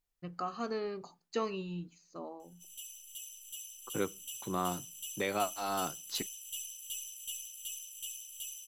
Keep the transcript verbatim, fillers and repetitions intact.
않을까 하는 걱정이 있어. 그랬구나. 내가